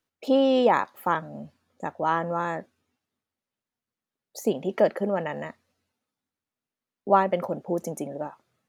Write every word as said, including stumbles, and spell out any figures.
พี่อยากฟังจากว่านว่า สิ่งที่เกิดขึ้นวันนั้นน่ะ ว่านเป็นคนพูดจริง ๆ หรือเปล่า?